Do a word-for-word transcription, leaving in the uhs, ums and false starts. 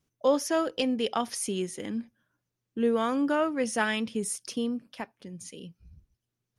Also in the off-season, Luongo resigned his team captaincy.